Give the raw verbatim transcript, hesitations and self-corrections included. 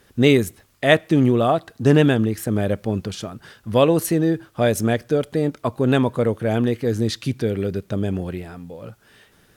Nézd, ettünk nyulat, de nem emlékszem erre pontosan. Valószínű, ha ez megtörtént, akkor nem akarok rá emlékezni, és kitörlődött a memóriámból.